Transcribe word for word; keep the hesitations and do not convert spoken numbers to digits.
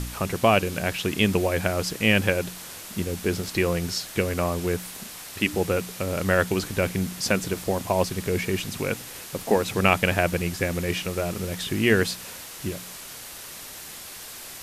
Hunter Biden actually in the White House and had, you know, business dealings going on with people that uh, America was conducting sensitive foreign policy negotiations with. Of course, we're not going to have any examination of that in the next two years. Yeah.